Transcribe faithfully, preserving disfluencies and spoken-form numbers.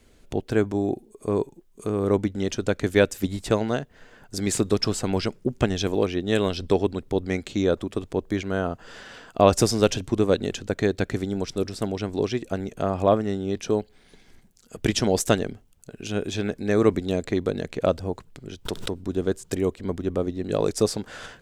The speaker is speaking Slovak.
potrebu uh, uh, robiť niečo také viac viditeľné, v zmysle, do čoho sa môžem úplne že vložiť. Nie len, že dohodnúť podmienky a túto podpíšme, a, ale chcel som začať budovať niečo také, také výnimočné, do čoho sa môžem vložiť a, a hlavne niečo, pričom ostanem. Že, že ne, neurobiť nejaké iba nejaké ad hoc, že toto bude vec, tri roky ma bude baviť, idem ďalej. Chcel som